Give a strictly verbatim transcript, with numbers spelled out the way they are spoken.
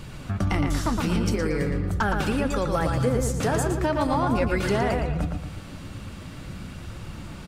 and comfy interior. A vehicle like this doesn't come along every day.